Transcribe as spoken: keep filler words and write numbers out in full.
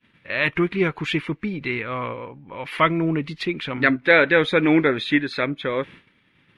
at du ikke lige har kunne se forbi det, og, og fange nogle af de ting, som... Jamen, der, der er jo så nogen, der vil sige det samme til os.